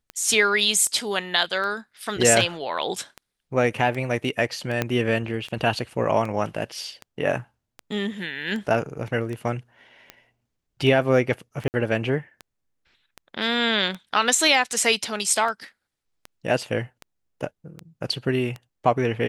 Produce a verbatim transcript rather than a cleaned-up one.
series to another from the Yeah. same world. Like having like the X-Men, the Avengers, Fantastic Four all in one. That's yeah. Mm-hmm. That that's really fun. Do you have like a, a favorite Avenger? Mm. Honestly, I have to say Tony Stark. Yeah, that's fair. That that's a pretty popular fa